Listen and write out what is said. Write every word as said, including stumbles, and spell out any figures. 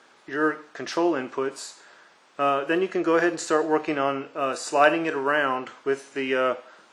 your control inputs, uh, then you can go ahead and start working on uh, sliding it around with the uh,